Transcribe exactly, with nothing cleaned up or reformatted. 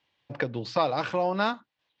כדורסל, אחלה עונה.